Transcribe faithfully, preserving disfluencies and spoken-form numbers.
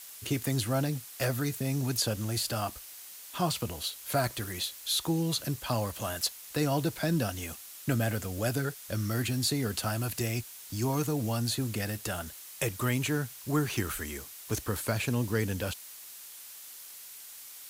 keep things running, everything would suddenly stop. Hospitals, factories, schools, and power plants, they all depend on you. No matter the weather, emergency, or time of day, you're the ones who get it done. At Grainger, we're here for you with professional-grade industrial